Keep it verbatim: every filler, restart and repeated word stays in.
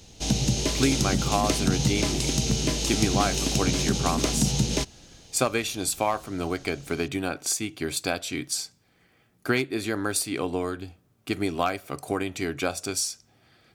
Plead my cause and redeem me. Give me life according to your promise. Salvation is far from the wicked, for they do not seek your statutes. Great is your mercy, O Lord. Give me life according to your justice.